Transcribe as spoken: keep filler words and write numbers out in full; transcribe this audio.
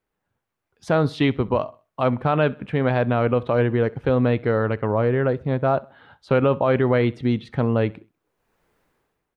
It sounds stupid, but I'm kind of between my head now. I'd love to either be like a filmmaker or like a writer, like thing like that. So I'd love either way to be just kind of like